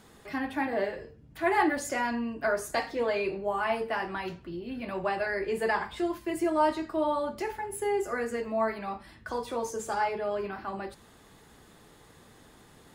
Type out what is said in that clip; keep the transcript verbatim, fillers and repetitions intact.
kind of try to try to understand or speculate why that might be, you know, whether is it actual physiological differences or is it more, you know, cultural, societal, you know, how much